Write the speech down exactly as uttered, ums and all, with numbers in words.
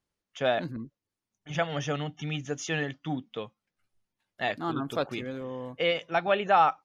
Cioè, mm-hmm. diciamo c'è un'ottimizzazione del tutto. Ecco, no, no, tutto infatti qui. Vedo... E la qualità